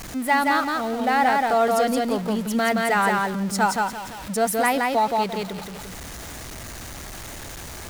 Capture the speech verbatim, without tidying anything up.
जामा औँला र तर्जनीको बीचमा जाल हुन्छ जसलाई पकेट